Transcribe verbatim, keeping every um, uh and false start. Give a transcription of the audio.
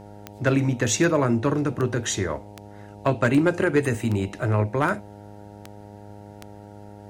Delimitació de l'entorn de protecció. El perímetre ve definit en el pla